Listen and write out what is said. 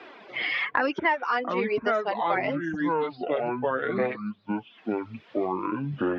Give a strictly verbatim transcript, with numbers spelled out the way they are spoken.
And we can have Andrew read this one for us.